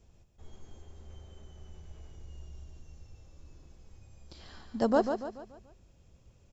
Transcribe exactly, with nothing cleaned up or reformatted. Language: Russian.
Добавь